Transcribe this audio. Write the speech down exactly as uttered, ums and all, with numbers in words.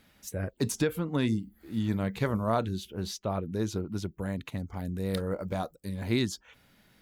Is that it's definitely, you know, Kevin Rudd has, has started. There's a there's a brand campaign there about, you know, he is